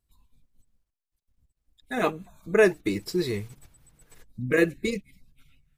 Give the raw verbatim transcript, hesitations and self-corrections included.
Eh, Brad Pitt, sì. Brad Pitt.